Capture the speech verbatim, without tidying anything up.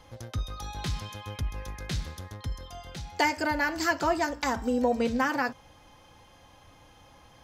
แต่กระนั้นค่ะก็ยังแอบมีโมเมนต์น่ารัก